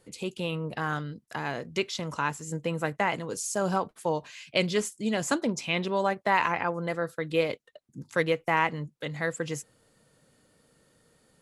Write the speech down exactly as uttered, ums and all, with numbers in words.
taking um, uh, diction classes and things like that. And it was so helpful. And just, you know, something tangible like that, I, I will never forget, forget that. And, and her for just